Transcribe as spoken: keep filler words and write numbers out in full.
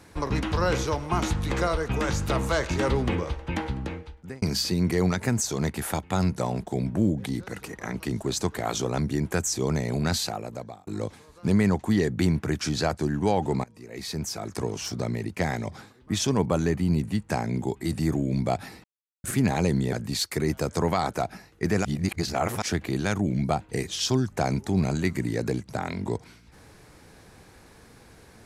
Ripreso a masticare questa vecchia rumba. Dancing è una canzone che fa panton con Boogie, perché anche in questo caso l'ambientazione è una sala da ballo. Nemmeno qui è ben precisato il luogo, ma direi senz'altro sudamericano. Vi sono ballerini di tango e di rumba. Il finale mi ha discreta trovata ed è la di Sarface che la rumba è soltanto un'allegria del tango.